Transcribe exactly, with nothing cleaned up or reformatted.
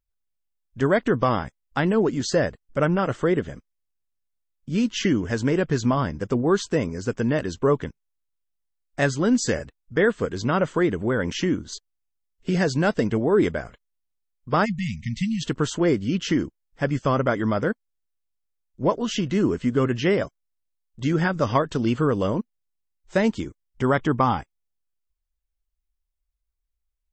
Director Bai, I know what you said, but I'm not afraid of him. Yi Chu has made up his mind that the worst thing is that the net is broken. As Lin said, Barefoot is not afraid of wearing shoes. He has nothing to worry about. Bai Bing continues to persuade Yi Chu, have you thought about your mother? What will she do if you go to jail? Do you have the heart to leave her alone? Thank you, Director Bai.